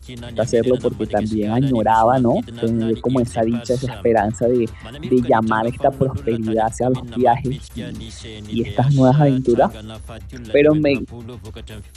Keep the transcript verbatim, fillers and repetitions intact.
hacerlo porque también añoraba, ¿no? Tener como esa dicha, esa esperanza de, de llamar esta prosperidad hacia los viajes y, y estas nuevas aventuras. Pero me,